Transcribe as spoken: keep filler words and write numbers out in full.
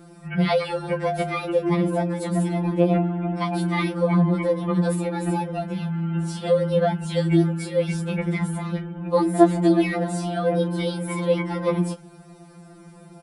内容を書き換えてから削除するので、書き換え後は元に戻せませんので、使用には十分注意してください。本ソフトウェアの使用に起因するいかなる事故